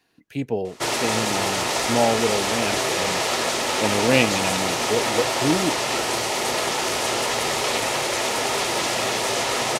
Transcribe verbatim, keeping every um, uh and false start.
people standing on a small little ramp in, in a ring, and I'm like, what, what, who?